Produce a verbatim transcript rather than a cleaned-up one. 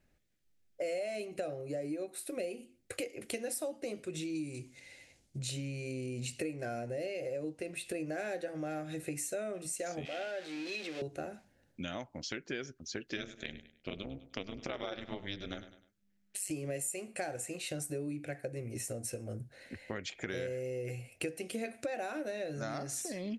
É, então, e aí eu acostumei. Porque, porque não é só o tempo de, de, de treinar, né? É o tempo de treinar, de arrumar a refeição, de se Sim. arrumar, de ir, de voltar. Não, com certeza, com certeza. Tem todo um, todo um trabalho envolvido, né? Sim, mas sem, cara, sem chance de eu ir pra academia esse final de semana. Pode crer. É, que eu tenho que recuperar, né? As Ah, minhas, sim.